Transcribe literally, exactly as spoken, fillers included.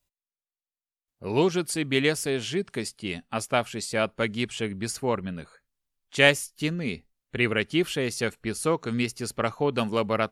Лужицы белесой жидкости, оставшейся от погибших бесформенных. Часть стены, превратившаяся в песок вместе с проходом в лабораторию.